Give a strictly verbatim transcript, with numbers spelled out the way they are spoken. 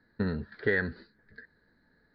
อืมเกม